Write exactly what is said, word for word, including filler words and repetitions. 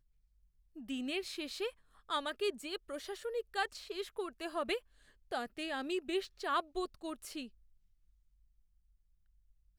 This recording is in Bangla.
দিনের শেষে আমাকে যে প্রশাসনিক কাজ শেষ করতে হবে তাতে আমি বেশ চাপ বোধ করছি।